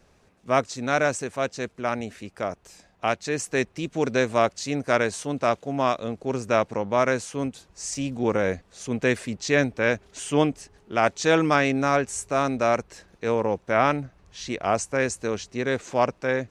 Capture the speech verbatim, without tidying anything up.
Vaccinarea se face planificat. Aceste tipuri de vaccin care sunt acum în curs de aprobare sunt sigure, sunt eficiente, sunt la cel mai înalt standard european și asta este o știre foarte